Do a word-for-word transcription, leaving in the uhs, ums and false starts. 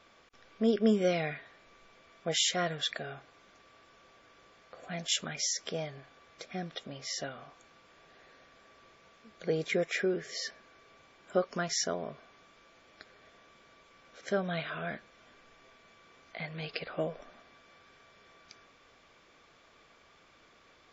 Meet me there, where shadows go. Quench my skin, tempt me so. Bleed your truths, hook my soul. Fill my heart and make it whole.